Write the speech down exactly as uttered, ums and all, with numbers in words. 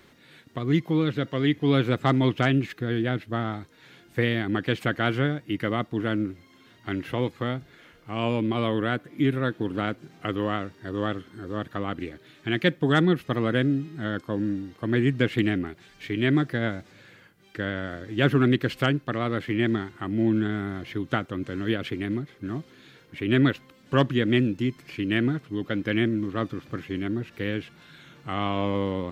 Pel·lícules de pel·lícules de fa molts anys que ja es va fer en aquesta casa i que va posar en, en solfa el malaurat i recordat Eduard, Eduard, Eduard Calàbria. En aquest programa us parlarem, eh, com, com he dit, de cinema. Cinema que, que ja és una mica estrany parlar de cinema en una ciutat on no hi ha cinemes, no? Cinemes pròpiament dit cinemes, el que entenem nosaltres per cinemes, que és el